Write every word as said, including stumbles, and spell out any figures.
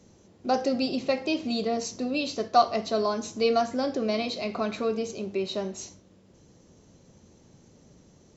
But to be effective leaders, to reach the top echelons, they must learn to manage and control this impatience.